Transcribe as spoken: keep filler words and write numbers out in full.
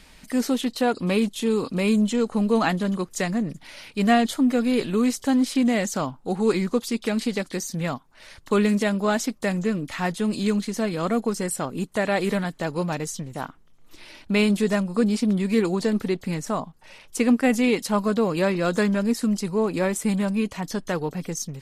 그 소실적 메이주, 메인주 공공안전국장은 이날 총격이 루이스턴 시내에서 오후 일곱 시경 시작됐으며 볼링장과 식당 등 다중 이용시설 여러 곳에서 잇따라 일어났다고 말했습니다. 메인주 당국은 이십육일 오전 브리핑에서 지금까지 적어도 열여덟 명이 숨지고 열세 명이 다쳤다고 밝혔습니다.